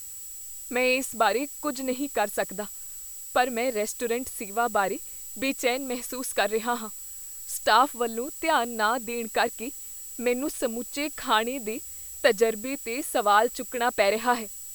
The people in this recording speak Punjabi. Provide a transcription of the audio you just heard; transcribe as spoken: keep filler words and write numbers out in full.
ਮੈਂ ਇਸ ਬਾਰੇ ਕੁੱਝ ਨਹੀਂ ਕਰ ਸਕਦਾ ਪਰ ਮੈਂ ਰੈਸਟੋਰੈਂਟ ਸੇਵਾ ਬਾਰੇ ਬੇਚੈਨ ਮਹਿਸੂਸ ਕਰ ਰਿਹਾ ਹਾਂ। ਸਟਾਫ ਵੱਲੋਂ ਧਿਆਨ ਨਾ ਦੇਣ ਕਰਕੇ ਮੈਨੂੰ ਸਮੁੱਚੇ ਖਾਣੇ ਦੇ ਤਜਰਬੇ 'ਤੇ ਸਵਾਲ ਚੁੱਕਣਾ ਪੈ ਰਿਹਾ ਹੈ।